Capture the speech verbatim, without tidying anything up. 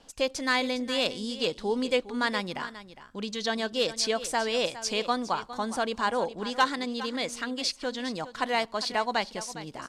스테튼 아일랜드의 이익에 도움이 될 뿐만 아니라 우리 주 전역의 지역사회의 재건과 건설이 바로 우리가 하는 일임을 상기시켜주는 역할을 할 것이라고 밝혔습니다.